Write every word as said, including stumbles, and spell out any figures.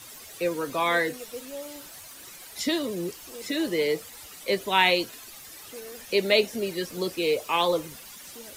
in regards to to this, it's like it makes me just look at all of